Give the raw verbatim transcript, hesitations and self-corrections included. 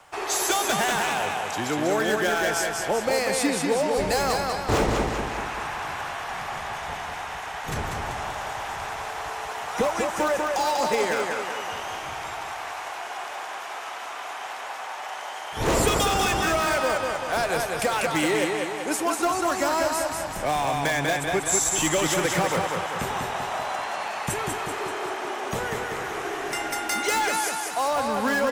Somehow. She's a warrior, guys. Oh, man, she's rolling now. Going for it all here. Samoan driver. That has got to be it. This one's over, guys. Oh, man, that's put. She goes for the cover. Yes! Unreal.